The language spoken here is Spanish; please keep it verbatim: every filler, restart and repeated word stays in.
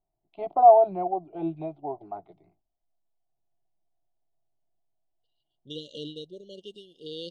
¿Qué es para vos el network, el network marketing? Mira, el network marketing es